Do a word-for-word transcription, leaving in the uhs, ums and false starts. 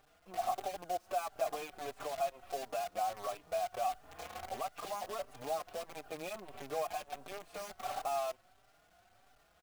Unfoldable stop, that way you can just go ahead and fold that guy right back up. Electrical outlet, if you want to plug anything in, you can go ahead and do so. Uh,